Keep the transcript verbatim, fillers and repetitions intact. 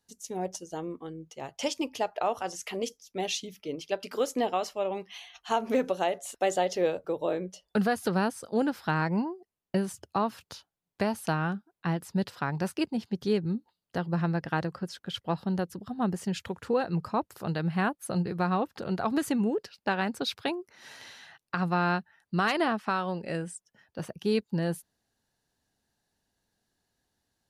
sitzen wir heute zusammen und ja, Technik klappt auch, also es kann nichts mehr schief gehen. Ich glaube, die größten Herausforderungen haben wir bereits beiseite geräumt. Und weißt du was? Ohne Fragen ist oft besser als mit Fragen. Das geht nicht mit jedem. Darüber haben wir gerade kurz gesprochen. Dazu braucht man ein bisschen Struktur im Kopf und im Herz und überhaupt und auch ein bisschen Mut, da reinzuspringen. Aber meine Erfahrung ist, das Ergebnis